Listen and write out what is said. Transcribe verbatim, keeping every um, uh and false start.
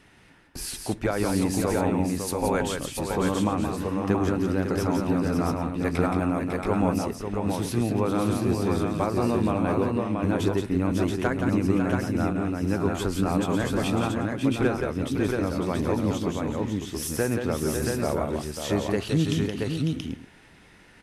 skupiają miejscową społeczność. Jest to normalne. Te urzędy wydają tak samo pieniądze na reklamę, na promocję. W związku uważam, że to jest coś bardzo normalnego. Inaczej te pieniądze i tak nie były na innego przeznaczone, jak właśnie na imprezę. Więc czy to jest finansowanie ognisk, sceny, która by została, czy techniki.